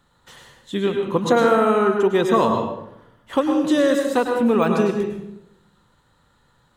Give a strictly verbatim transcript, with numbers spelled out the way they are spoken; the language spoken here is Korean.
지금 검찰 쪽에서 현재 수사팀을 완전히